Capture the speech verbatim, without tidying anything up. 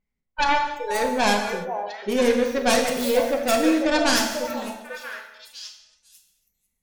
Exato. E aí você vai. E esse é só de gramática.